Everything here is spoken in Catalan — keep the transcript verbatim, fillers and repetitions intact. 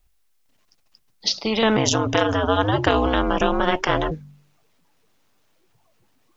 Estira més un pèl de dona que una maroma de cànem.